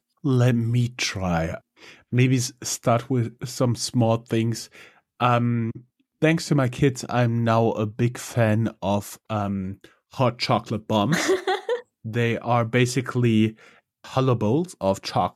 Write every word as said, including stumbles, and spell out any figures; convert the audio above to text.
Let me try. Maybe start with some small things. Um, thanks to my kids, I'm now a big fan of um, hot chocolate bombs. They are basically hollow bowls of chocolate.